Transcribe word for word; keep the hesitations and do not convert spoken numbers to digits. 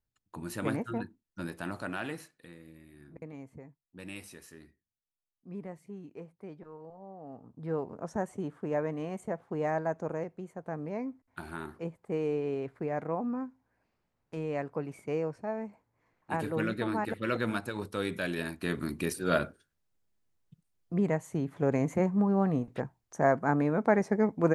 ¿Cómo se llama esto? Venecia, ¿Dónde, dónde están los canales? Eh, Venecia. Venecia, sí. Mira, sí, este, yo, yo, o sea, sí, fui a Venecia, fui a la Torre de Pisa también, Ajá. este, fui a Roma, eh, al Coliseo, ¿sabes? ¿Y Ah, qué lo fue lo único que, qué malo fue es lo que que, más te gustó de Italia? ¿Qué, qué ciudad? mira, sí, Florencia es muy bonita. O sea, a mí me pareció que